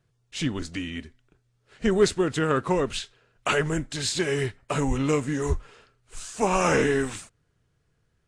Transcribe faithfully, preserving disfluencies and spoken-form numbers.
She was dead. He whispered to her corpse, "I meant to say I will love you five."